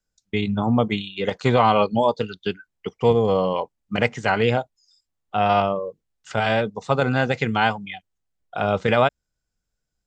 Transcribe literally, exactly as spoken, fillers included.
بان هم بيركزوا على النقط اللي الدكتور آه، مركز عليها. آه، فبفضل ان انا اذاكر معاهم يعني. آه، في الاوقات